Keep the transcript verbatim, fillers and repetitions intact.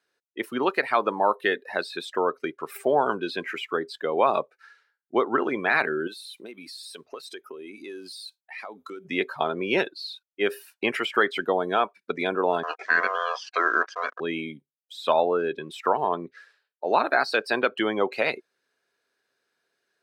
if we look at how the market has historically performed as interest rates go up, what really matters, maybe simplistically, is how good the economy is. If interest rates are going up, but the underlying is ultimately solid and strong, a lot of assets end up doing okay.